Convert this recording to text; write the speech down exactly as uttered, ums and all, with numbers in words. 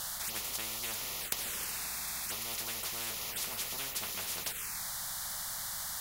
with the, uh, the modelling clay slash bluetooth method.